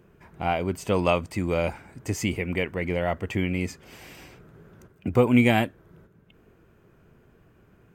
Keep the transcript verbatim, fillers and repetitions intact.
Uh, I would still love to uh, to see him get regular opportunities. But when you got